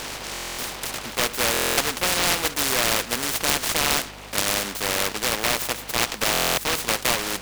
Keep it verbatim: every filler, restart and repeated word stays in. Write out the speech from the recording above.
But uh, I've been playing around with the, uh, the new Snapshot, and uh, we got a lot of stuff to talk about. First of all, I thought we would